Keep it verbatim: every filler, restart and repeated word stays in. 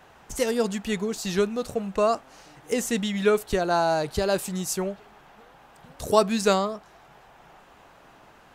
extérieur du pied gauche si je ne me trompe pas. Et c'est Bibilov qui a la, qui a la finition. trois buts à un.